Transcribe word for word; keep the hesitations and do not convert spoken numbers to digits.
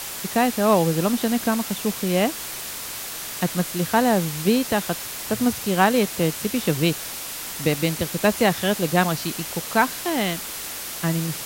מפסיקה את האור, וזה לא משנה כמה חשוך יהיה, את מצליחה להביא איתך, את קצת מזכירה לי את ציפי שביט, באינטרפרטציה אחרת לגמרי, שהיא כל כך, אני